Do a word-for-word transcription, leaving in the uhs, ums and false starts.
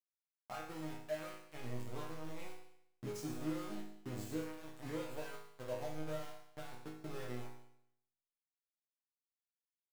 I believe Eric and his literally, which is really resilient to your vote for the Homeland Committee